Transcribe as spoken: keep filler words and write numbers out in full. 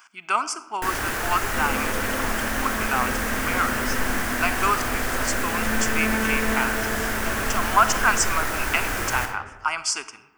You don't suppose that all the diamonds we told you would belong to the wearers, like those beautiful stones which Lady Jane has, and which are much handsomer than any which I have, I am certain.